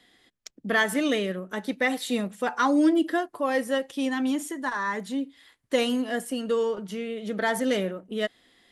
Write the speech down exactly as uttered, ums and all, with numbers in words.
brasileiro, aqui pertinho, que foi a única coisa que na minha cidade tem, assim, do, de, de brasileiro. E